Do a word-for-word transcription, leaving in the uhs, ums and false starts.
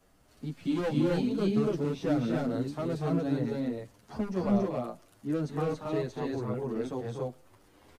이 비용이 더 좋지 않으면 산업현장의 풍조가 이런 사업체의 사고를 계속 계속